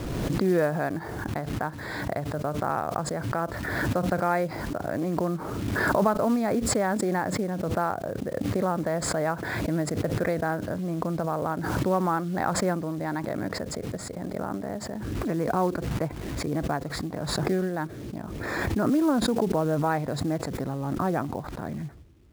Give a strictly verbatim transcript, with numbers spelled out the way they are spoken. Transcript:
työhön, että, että tota, asiakkaat totta kai niin kun, ovat omia itseään siinä, siinä tota, tilanteessa ja, ja me sitten pyritään niin kun, tavallaan tuomaan ne asiantuntijanäkemykset sitten siihen tilanteeseen. Eli autatte siinä päätöksenteossa? Kyllä, joo. No milloin sukupolvenvaihdos metsätilalla on ajankohtainen?